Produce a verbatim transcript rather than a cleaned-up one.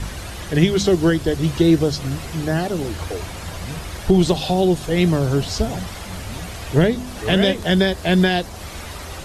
And he was so great that he gave us Natalie Cole, who was a Hall of Famer herself, right? right? And that and that and that